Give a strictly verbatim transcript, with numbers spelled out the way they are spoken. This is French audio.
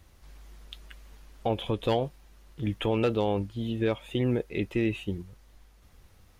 Entre-temps, il tourna dans divers films et téléfilms.